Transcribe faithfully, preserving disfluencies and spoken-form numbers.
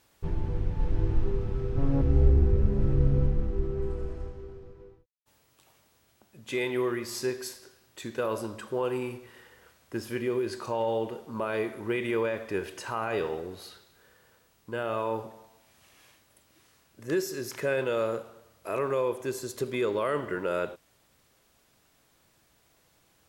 January sixth, two thousand twenty. This video is called My Radioactive Tiles. Now, this is kind of, I don't know if this is to be alarmed or not.